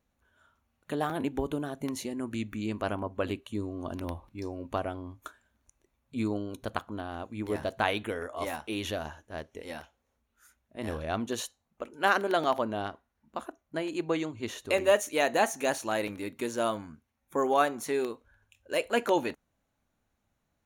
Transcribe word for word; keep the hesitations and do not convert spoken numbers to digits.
kailangan iboto natin si ano B B M para mabalik yung ano, yung parang yung tatak na we were yeah. the tiger of yeah. Asia that yeah. Anyway, yeah. I'm just na ano lang ako na bakit naiiba yung history. And that's yeah, that's gaslighting, dude, because um for one too, like like COVID.